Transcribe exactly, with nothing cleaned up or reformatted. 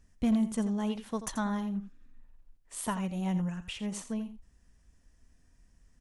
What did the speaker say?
been a delightful time," sighed Anne rapturously.